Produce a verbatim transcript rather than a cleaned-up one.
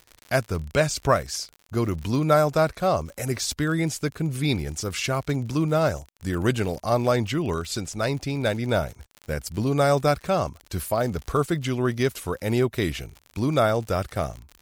At the best price. Go to Blue Nile dot com and experience the convenience of shopping Blue Nile, the original online jeweler since nineteen ninety-nine. That's Blue Nile dot com to find the perfect jewelry gift for any occasion. Blue Nile dot com.